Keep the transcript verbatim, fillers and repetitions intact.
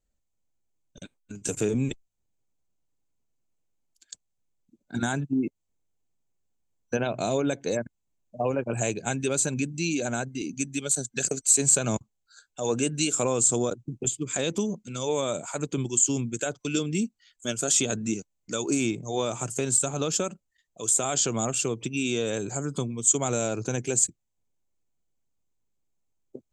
انت فاهمني. انا عندي، ده انا اقول لك يعني، اقول لك على حاجه. عندي مثلا جدي، انا عندي جدي مثلا داخل في تسعين سنه اهو. هو جدي خلاص، هو اسلوب حياته ان هو حفله ام كلثوم بتاعت كل يوم دي ما ينفعش يعديها. لو ايه، هو حرفيا الساعه حداشر او الساعه عشرة ما اعرفش، هو بتيجي حفله ام كلثوم على روتانا كلاسيك.